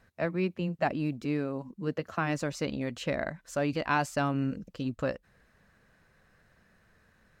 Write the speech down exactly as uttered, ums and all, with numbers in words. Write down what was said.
everything that you do with the clients are sitting in your chair. So you can ask them, can you put